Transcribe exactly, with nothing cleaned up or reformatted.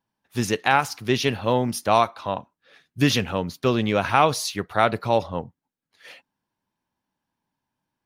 Visit ask vision homes dot com. Vision Homes, building you a house you're proud to call home.